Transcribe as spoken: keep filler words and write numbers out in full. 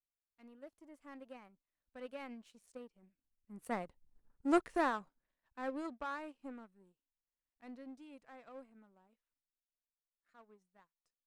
And he lifted his hand again, but again she stayed him, and said, Look thou, I will buy him of thee, and indeed I owe him a life. How is that?